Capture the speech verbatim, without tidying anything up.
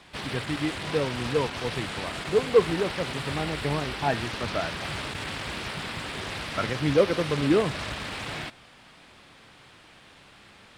e que sigui del millor possible. D'un dels millors caps de setmana que mai hagis passat. Perquè és millor que tot va millor.